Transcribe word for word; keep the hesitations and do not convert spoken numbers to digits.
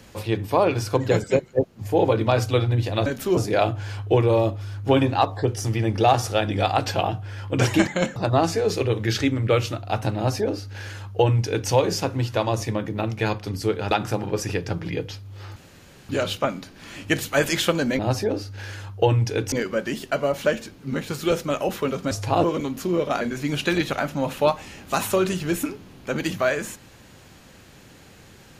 Auf jeden Fall, das kommt ja sehr selten vor, weil die meisten Leute nämlich Anastasia oder wollen ihn abkürzen wie einen Glasreiniger Atta. Und das geht Athanasius oder geschrieben im Deutschen Athanasius. Und äh, Zeus hat mich damals jemand genannt gehabt und so langsam aber sich etabliert. Ja, spannend. Jetzt weiß ich schon eine Menge Athanasius und äh, über dich, aber vielleicht möchtest du das mal aufholen, dass meine Zuhörerinnen und Zuhörer ein. Deswegen stell dich doch einfach mal vor, was sollte ich wissen, damit ich weiß,